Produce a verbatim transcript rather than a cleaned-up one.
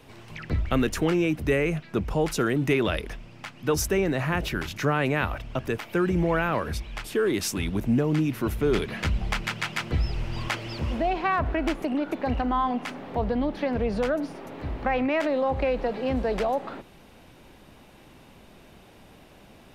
On the twenty-eighth day, the poults are in daylight. They'll stay in the hatchers drying out up to thirty more hours, curiously with no need for food. They have pretty significant amounts of the nutrient reserves, primarily located in the yolk.